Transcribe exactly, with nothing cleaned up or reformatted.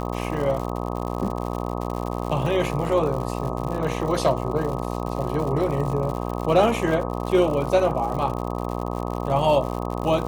是啊，那个什么时候的游戏？那个是我小学的游戏，小学五六年级的。我当时就我在那玩嘛，然后我